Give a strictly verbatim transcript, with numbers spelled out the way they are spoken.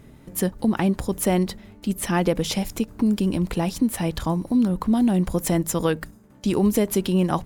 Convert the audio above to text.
um ein Prozent. Die Zahl der Beschäftigten ging im gleichen Zeitraum um null Komma neun Prozent zurück. Die Umsätze gingen auch